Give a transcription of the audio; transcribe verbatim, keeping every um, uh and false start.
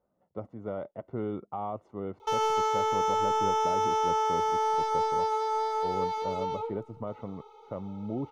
dass dieser Apple A zwölf Z-Prozessor doch letztlich das gleiche ist wie der zwölf X-Prozessor. Und ähm, was wir letztes Mal schon vermutet